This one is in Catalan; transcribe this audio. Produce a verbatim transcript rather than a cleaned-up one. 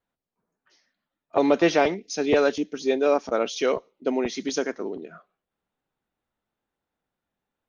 El mateix any seria elegit president de la Federació de Municipis de Catalunya.